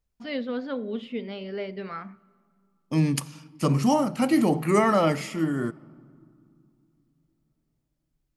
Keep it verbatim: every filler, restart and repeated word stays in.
所以说是舞曲那一类，对吗？嗯，怎么说呢？他这首歌呢是